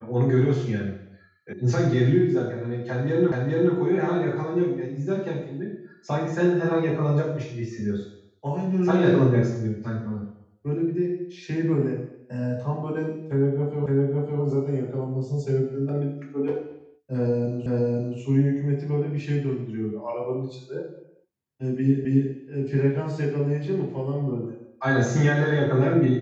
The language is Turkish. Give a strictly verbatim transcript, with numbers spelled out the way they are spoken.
Onu görüyorsun yani. E, insan geriliyor izlerken. Hani kendi yerine, kendi yerine koyuyor. Her an yakalanacak. Yani izlerken filmi sanki sen her an yakalanacakmış gibi hissediyorsun. Aynen Sen öyle. yakalanacaksın gibi sanki ona. Böyle bir de şey böyle e, tam böyle telegraf telegraf yolu zaten yakalanmasının sebeplerinden biri böyle e, e, Suriye hükümeti böyle bir şey döndürüyor arabanın içinde. E, bir bir e, frekans yakalayıcı mı falan böyle. Aynen sinyalleri yakalayan bir